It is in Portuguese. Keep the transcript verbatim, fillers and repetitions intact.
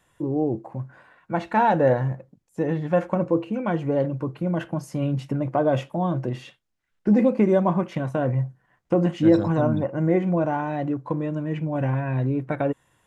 louco. Mas, cara, você vai ficando um pouquinho mais velho, um pouquinho mais consciente, tendo que pagar as contas. Tudo que eu queria é uma rotina, sabe? Todo dia acordar no me- Exatamente. no mesmo horário, comer no mesmo horário, ir pra academia.